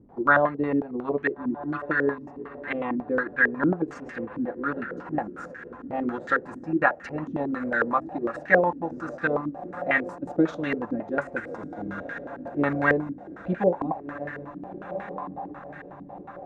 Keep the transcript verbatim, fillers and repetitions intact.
grounded and a little bit in ethers, and their, their nervous system can get really tense. And we'll start to see that tension in their musculoskeletal system, and especially in the digestive system. And when people